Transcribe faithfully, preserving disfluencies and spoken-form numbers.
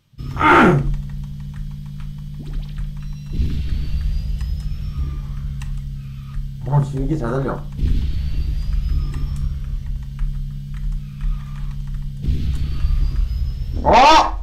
어, 주인기 잘 달려. 어!